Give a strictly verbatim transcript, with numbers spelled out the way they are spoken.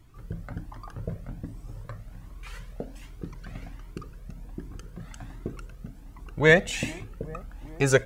which is a